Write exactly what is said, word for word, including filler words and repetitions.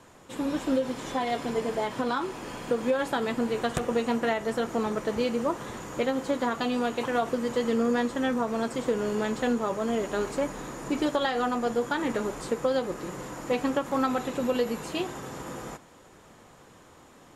সুন্দর সুন্দর কিছু শাড়ি আপনাদেরকে দেখালাম। তো ভিউয়ার্স আমি এখন যে কাজটা করবো এখানকার অ্যাড্রেস আর ফোন নাম্বারটা দিয়ে দিব। এটা হচ্ছে ঢাকা নিউ মার্কেটের অপোজিটে যে নূর ম্যানশনের ভবন আছে সেই নূর ম্যানশন ভবনের এটা হচ্ছে তৃতীয় তলা এগারো নম্বর দোকান, এটা হচ্ছে প্রজাপতি। তো এখানকার ফোন নাম্বারটা একটু বলে দিচ্ছি